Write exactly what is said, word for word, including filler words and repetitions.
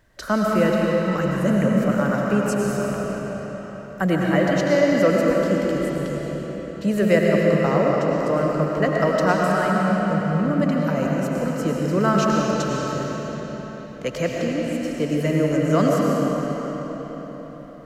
Tram fährt, um eine Sendung von A nach B zu befördern. An den Haltestellen soll es Paketkisten geben. Diese werden noch gebaut und sollen komplett autark sein und nur mit dem eigens produzierten Solarstrom betrieben werden. Der Cap-Dienst, der die Sendungen sonst